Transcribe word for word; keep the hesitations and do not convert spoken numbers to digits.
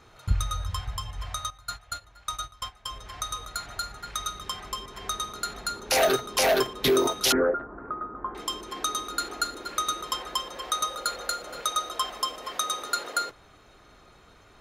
Can, can do.